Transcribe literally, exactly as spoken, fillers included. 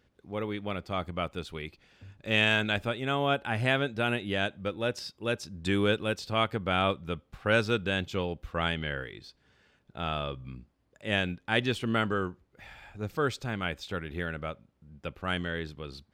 what do we want to talk about this week? And I thought, you know what? I haven't done it yet, but let's let's do it. Let's talk about the presidential primaries. Um, and I just remember the first time I started hearing about the primaries was